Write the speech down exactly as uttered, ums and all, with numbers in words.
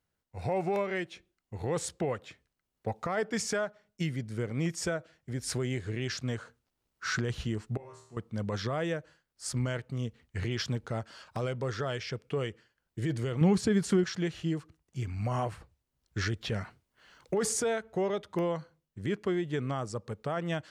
Говорить Господь: покайтеся і відверніться від своїх грішних шляхів. Бо Господь не бажає смертні грішника, але бажає, щоб той відвернувся від своїх шляхів і мав життя. Ось це коротко відповіді на запитання,